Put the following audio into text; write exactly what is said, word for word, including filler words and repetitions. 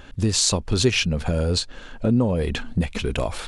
This supposition of hers annoyed Nekhludoff.